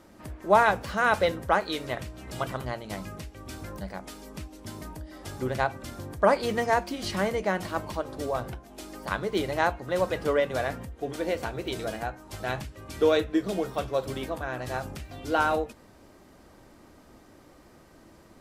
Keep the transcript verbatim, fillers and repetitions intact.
ว่าถ้าเป็นปลั๊กอินเนี่ยมันทำงานยังไงนะครับดูนะครับปลั๊กอินนะครับที่ใช้ในการทำคอนทัวร์สามมิตินะครับผมเรียกว่าเป็นเทเรนดีกว่านะภูมิประเทศสามมิติดีกว่านะครับนะโดยดึงข้อมูลคอนทัวร์ ทู ดี เข้ามานะครับเรา